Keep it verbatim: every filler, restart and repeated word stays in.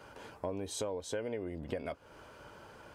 On this Solar seventy, we'll be getting up